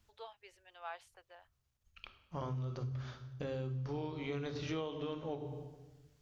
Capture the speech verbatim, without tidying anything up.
oldu bizim üniversitede. Anladım. Ee, bu yönetici olduğun o